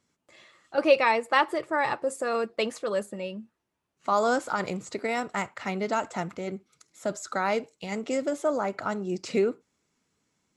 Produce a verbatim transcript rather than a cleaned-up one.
Okay, guys, that's it for our episode. Thanks for listening. Follow us on Instagram at kinda dot tempted. Subscribe and give us a like on YouTube.